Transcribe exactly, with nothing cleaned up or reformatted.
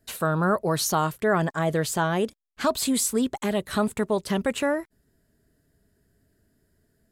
Firmer or softer on either side? Helps you sleep at a comfortable temperature?